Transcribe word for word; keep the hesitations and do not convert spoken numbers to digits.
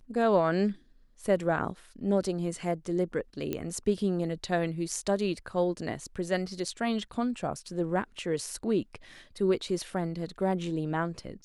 "Go on," said Ralph, nodding his head deliberately and speaking in a tone whose studied coldness presented a strange contrast to the rapturous squeak to which his friend had gradually mounted.